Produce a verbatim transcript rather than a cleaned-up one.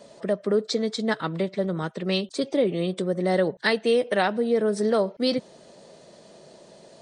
అప్పుడప్పుడు చిన్న చిన్న అప్డేట్లను మాత్రమే చిత్ర యూనిట్ వదిలారు. అయితే రాబోయే రోజుల్లో వీరి